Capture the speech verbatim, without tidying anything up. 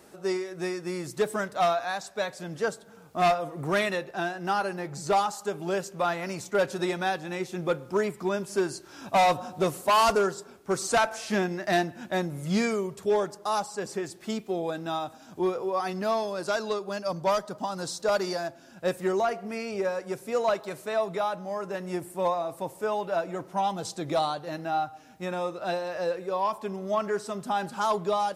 The, the, these different uh, aspects, and just uh, granted, uh, not an exhaustive list by any stretch of the imagination, but brief glimpses of the Father's perception and, and view towards us as His people. And uh, I know as I went embarked upon this study, uh, if you're like me, uh, you feel like you failed God more than you've uh, fulfilled uh, your promise to God. And uh, you know, uh, you often wonder sometimes how God